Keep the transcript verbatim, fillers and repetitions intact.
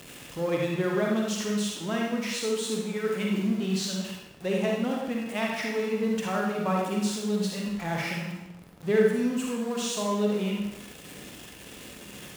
For in their remonstrance, language so severe and indecent, they had not been actuated entirely by insolence and passion. Their views were more solid and